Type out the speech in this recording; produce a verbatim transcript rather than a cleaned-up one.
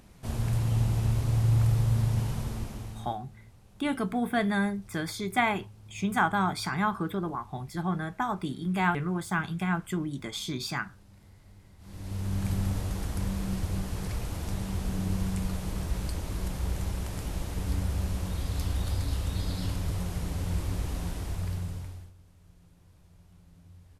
红。第二个部分呢，则是在寻找到想要合作的网红之后呢，到底应该要联络上应该要注意的事项。